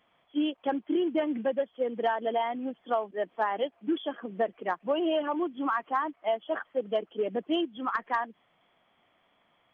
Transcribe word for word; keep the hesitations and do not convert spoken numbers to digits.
چی کەمترین دەنگ بەدەستێنرا لەلایەن یوسرا و فارس دوو شەخص دەرکرا بۆی هەیە هەموو جومعەکان شەخصێک دەرکرێ بە پێی جومعەکان